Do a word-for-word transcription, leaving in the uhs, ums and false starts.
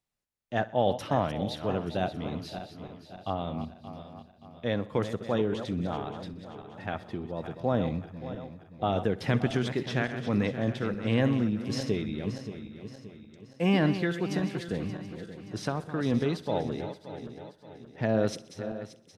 at all times, whatever that means. Um, and of course, the players do not have to while they're playing. Uh, their temperatures get checked when they enter and leave the stadium. And here's what's interesting. The South Korean Baseball League has